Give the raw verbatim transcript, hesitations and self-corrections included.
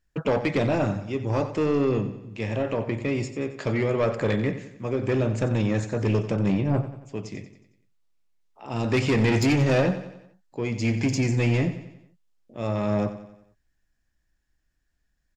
Topic है ना, ये बहुत गहरा टॉपिक है, इस पे कभी और बात करेंगे। मगर दिल आंसर नहीं है इसका, दिल उत्तर नहीं है, आप सोचिए। आ, देखिए, निर्जीव है, कोई जीवती चीज नहीं है। आ,